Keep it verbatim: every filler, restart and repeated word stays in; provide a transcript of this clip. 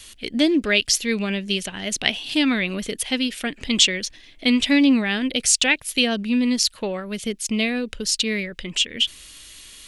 It then breaks through one of these eyes by hammering with its heavy front pincers, and turning round, extracts the albuminous core with its narrow posterior pincers.